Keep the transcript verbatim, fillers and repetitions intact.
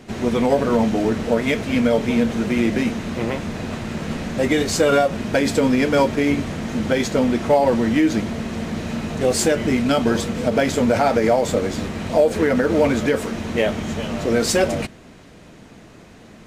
with an orbiter on board or empty M L P into the V A B. Mm-hmm. They get it set up based on the M L P and based on the crawler we're using. They'll set the numbers based on the high bay also. It's all three of them, every one is different. Yeah. So they'll set the